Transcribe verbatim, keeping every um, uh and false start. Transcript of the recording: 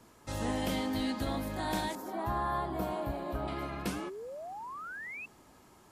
För ännu doftar kärlek.